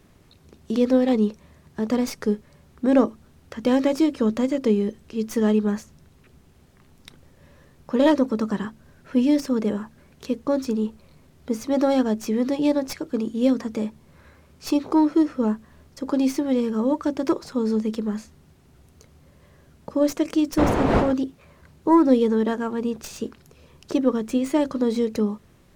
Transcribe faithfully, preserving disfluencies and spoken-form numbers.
家の裏に新しく室縦穴住居を建てたという記述があります。これらのことから富裕層では結婚時に娘の親が自分の家の近くに家を建て、新婚夫婦はそこに住む例が多かったと想像できます。こうした記述を参考に王の家の裏側に位置し、規模が小さいこの住居を